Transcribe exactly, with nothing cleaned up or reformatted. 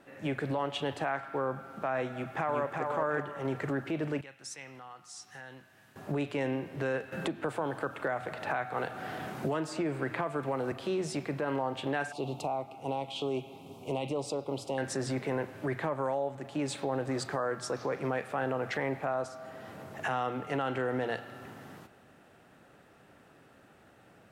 You could launch an attack whereby you power up the card and you could repeatedly get the same nonce and weaken the, to perform a cryptographic attack on it. Once you've recovered one of the keys, you could then launch a nested attack, and actually, in ideal circumstances, you can recover all of the keys for one of these cards, like what you might find on a train pass, um, in under a minute.